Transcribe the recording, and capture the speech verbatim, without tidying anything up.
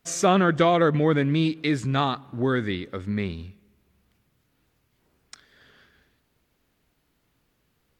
son or daughter more than me is not worthy of me.